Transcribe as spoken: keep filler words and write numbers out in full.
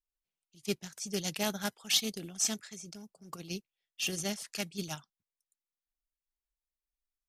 Il fait partie de la garde rapprochée de l'ancien président congolais Joseph Kabila.